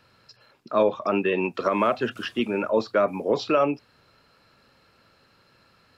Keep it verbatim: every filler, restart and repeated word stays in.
auch an den dramatisch gestiegenen Ausgaben Russlands.